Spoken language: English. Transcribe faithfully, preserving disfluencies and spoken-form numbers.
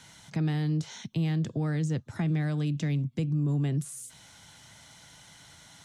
recommend, and or is it primarily during big moments?